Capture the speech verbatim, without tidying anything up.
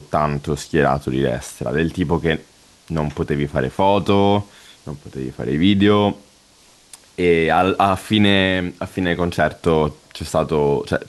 tanto schierato di destra, del tipo che non potevi fare foto, non potevi fare video, e al, a, fine, a fine concerto c'è stato, cioè,